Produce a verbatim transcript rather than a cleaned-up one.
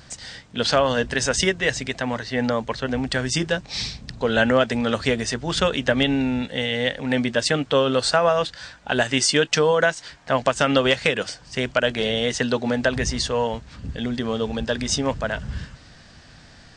los sábados de tres a siete, así que estamos recibiendo por suerte muchas visitas con la nueva tecnología que se puso, y también eh, una invitación todos los sábados a las dieciocho horas estamos pasando Viajeros, ¿sí? Para que es el documental que se hizo, el último documental que hicimos para